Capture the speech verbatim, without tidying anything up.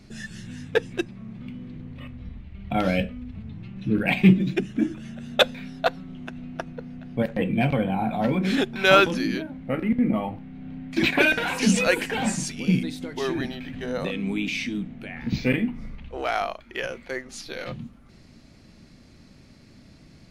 All right. You're right. Wait, no, we're not, are we? No, How dude. How do you know? Because I can see where shooting? we need to go. Then we shoot back. You see? Wow. Yeah, thanks, Joe.